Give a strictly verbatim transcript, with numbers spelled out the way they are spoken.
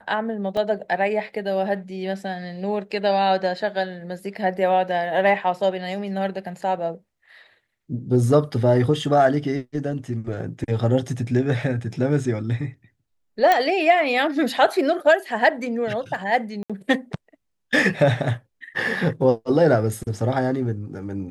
اعمل الموضوع ده، اريح كده واهدي مثلا النور كده واقعد اشغل المزيكا هاديه واقعد اريح اعصابي. انا يومي النهارده كان صعب قوي. بالظبط، فهيخش بقى عليك ايه ده؟ انت انت قررتي تتلبس تتلبسي ولا ايه؟ لا ليه يعني يا عم؟ مش هطفي النور خالص، ههدي النور، انا قلت ههدي النور. والله لا، بس بصراحة يعني من من